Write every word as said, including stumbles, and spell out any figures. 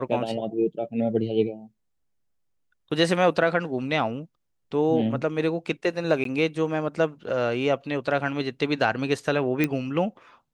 और कौन सी? केदारनाथ भी उत्तराखंड में बढ़िया जगह है। तो जैसे मैं उत्तराखंड घूमने आऊँ, तो हम्म। मतलब मेरे को कितने दिन लगेंगे, जो मैं मतलब अ, ये अपने उत्तराखंड में जितने भी धार्मिक स्थल है वो भी घूम लूँ,